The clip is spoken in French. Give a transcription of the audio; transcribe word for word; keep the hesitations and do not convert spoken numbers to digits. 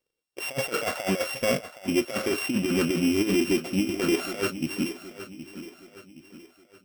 Sans cette information, il est impossible de modéliser les équilibres des phases ici.